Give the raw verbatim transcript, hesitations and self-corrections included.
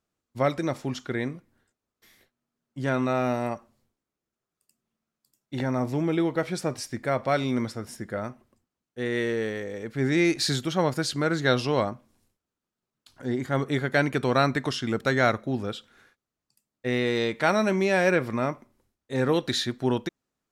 βάλτε ένα full screen για να, για να δούμε λίγο κάποια στατιστικά. Πάλι είναι με στατιστικά. Ε, επειδή συζητούσαμε αυτές τις μέρες για ζώα, είχα, είχα κάνει και το rant είκοσι λεπτά για αρκούδες. Ε, κάνανε μία έρευνα, ερώτηση που ρωτήσανε